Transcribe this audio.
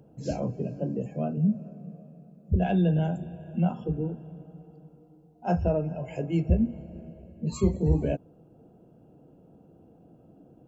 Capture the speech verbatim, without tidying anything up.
الدعوة في أقل أحوالهم، لعلنا نأخذ أثرا أو حديثا نسوقه بأن